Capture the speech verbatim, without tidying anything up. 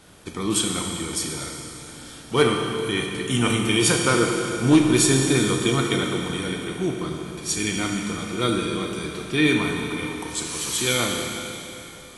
se produce en las universidades. Bueno, este, y nos interesa estar muy presentes en los temas que a la comunidad le preocupan, este, ser el ámbito natural de debate de estos temas, en los consejos sociales.